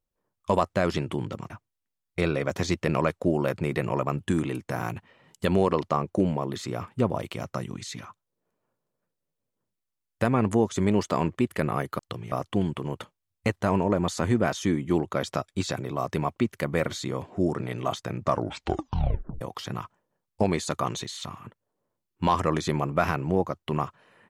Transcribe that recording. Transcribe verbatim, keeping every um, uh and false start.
ovat täysin tuntemata, elleivät he sitten ole kuulleet niiden olevan tyyliltään ja muodoltaan kummallisia ja vaikeatajuisia. Tämän vuoksi minusta on pitkän aikaa tuntunut, että on olemassa hyvä syy julkaista isäni laatima pitkä versio Huurnin lasten tarusta teoksena omissa kansissaan, mahdollisimman vähän muokattuna